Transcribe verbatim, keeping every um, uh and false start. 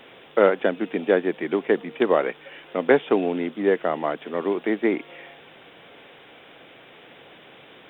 အကြံပြုတင်ပြချက်တွေလုပ်ခဲ့ပြီးဖြစ်ပါတယ်။နော်ဘက်စုံဝင်နေပြီးတဲ့အခါမှာကျွန်တော်တို့အသေးစိတ်